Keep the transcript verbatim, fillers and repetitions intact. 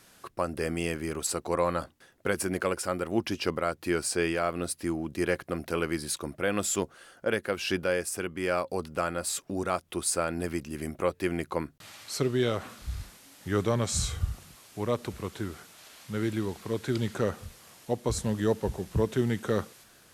pandemije virusa korona. Predsjednik Aleksandar Vučić obratio se javnosti u direktnom televizijskom prenosu, rekavši da je Srbija od danas u ratu sa nevidljivim protivnikom. Srbija je od danas u ratu protiv nevidljivog protivnika, opasnog i opakog protivnika.